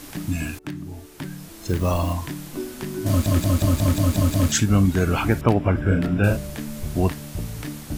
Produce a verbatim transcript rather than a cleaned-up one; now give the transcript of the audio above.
네, 뭐 제가 어, 더, 더, 더, 더, 더, 더, 더 칠병제를 하겠다고 발표했는데 못